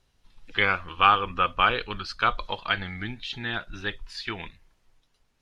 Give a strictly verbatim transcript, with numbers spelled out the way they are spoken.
Er waren dabei und es gab auch eine Münchner Sektion.